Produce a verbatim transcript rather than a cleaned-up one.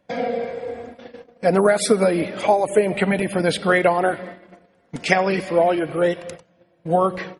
and the rest of the Hall of Fame committee for this great honor, and Kelly for all your great work.